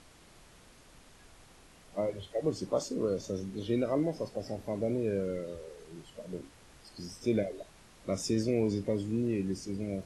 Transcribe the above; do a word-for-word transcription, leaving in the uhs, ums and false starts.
Ouais, le Super Bowl, c'est passé, ouais. Ça, généralement, ça se passe en fin d'année, euh, le Super Bowl. Parce que c'était la, la, la saison aux États-Unis et les saisons